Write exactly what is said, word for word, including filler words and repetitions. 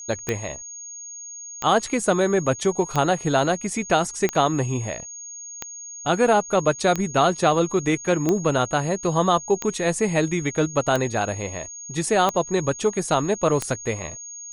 लगते हैं। आज के समय में बच्चों को खाना खिलाना किसी टास्क से काम नहीं है। अगर आपका बच्चा भी दाल चावल को देखकर मुंह बनाता है तो हम आपको कुछ ऐसे हेल्दी विकल्प बताने जा रहे हैं जिसे आप अपने बच्चों के सामने परोस सकते हैं।